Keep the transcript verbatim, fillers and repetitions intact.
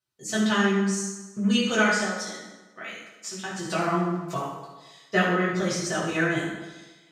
sometimes we put ourselves in, right? Sometimes it's our own fault that we're in places that we are in.